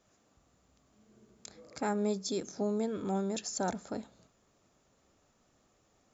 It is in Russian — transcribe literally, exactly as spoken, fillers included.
камеди вумен номер с арфой